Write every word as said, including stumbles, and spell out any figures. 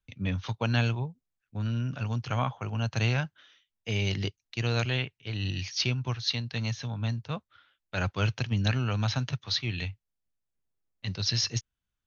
me enfoco en algo, un, algún trabajo, alguna tarea, eh, le, quiero darle el cien por ciento en ese momento para poder terminarlo lo más antes posible. Entonces,